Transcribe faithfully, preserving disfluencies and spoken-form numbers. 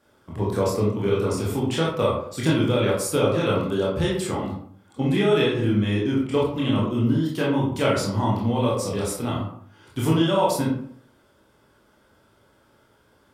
podcasten och vill att den ska fortsätta, så kan du välja att stödja den via Patreon. Om du gör det är du med i utlottningen av unika muggar som handmålats av gästerna. Du får nya avsnitt